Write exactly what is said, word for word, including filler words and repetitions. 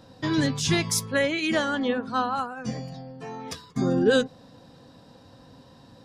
And the tricks played on your heart. Well, look